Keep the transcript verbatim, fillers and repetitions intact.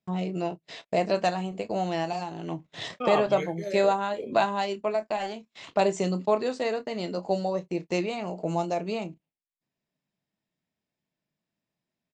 Ay, no, voy a tratar a la gente como me da la gana, no. No, Pero pero es tampoco es que que vas a vas a ir por la calle pareciendo un pordiosero teniendo cómo vestirte bien o cómo andar bien.